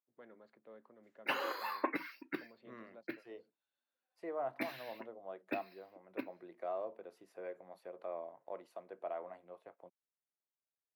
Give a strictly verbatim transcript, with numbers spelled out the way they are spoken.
bueno, más que todo económicamente, ¿cómo sientes las cosas? Sí. Sí, bueno, estamos en un momento como de cambio, un momento complicado, pero sí se ve como cierto horizonte para algunas industrias